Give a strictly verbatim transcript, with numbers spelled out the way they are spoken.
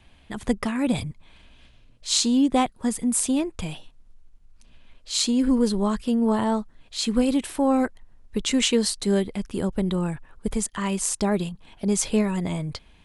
of the garden, she that was enceinte, she who was walking while she waited for. Petruchio stood at the open door with his eyes starting and his hair on end.